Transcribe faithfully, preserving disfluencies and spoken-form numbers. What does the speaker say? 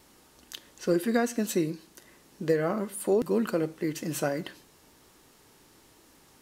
So if you guys can see, there are four gold color plates inside.